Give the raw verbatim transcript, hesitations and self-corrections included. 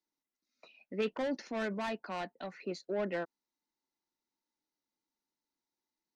They called for a boycott of his order.